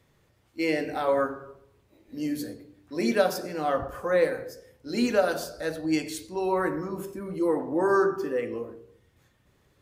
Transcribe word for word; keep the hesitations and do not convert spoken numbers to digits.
in our music. Lead us in our prayers. Lead us as we explore and move through your word today, Lord.